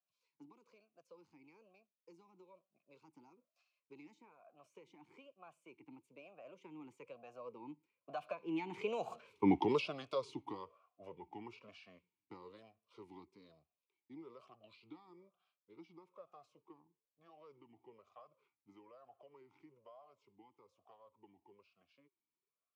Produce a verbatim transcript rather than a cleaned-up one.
אז בואו נתחיל לצורך העניין מאזור הדרום, נלחץ עליו, ונראה שהנושא שהכי מעסיק את המצביעים ואלו שענו על הסקר באזור הדרום, הוא דווקא עניין החינוך. במקום השני תעסוקה, ובמקום השלישי פערים חברתיים. אם נלך לגוש דן, נראה שדווקא התעסוקה יורד במקום אחד, וזה אולי המקום היחיד בארץ שבו התעסוקה רק במקום השלישי.